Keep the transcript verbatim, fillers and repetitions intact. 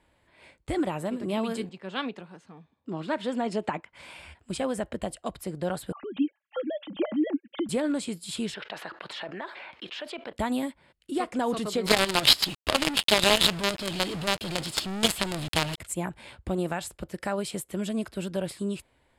Tym razem takimi miały... dziennikarzami trochę są. Można przyznać, że tak. Musiały zapytać obcych dorosłych ludzi, co znaczy dzielność, czy dzielność jest w dzisiejszych czasach potrzebna? I trzecie pytanie, jak co, nauczyć co się było? dzielności? Powiem szczerze, że było to dla, była to dla dzieci niesamowita lekcja, ponieważ spotykały się z tym, że niektórzy dorośli nie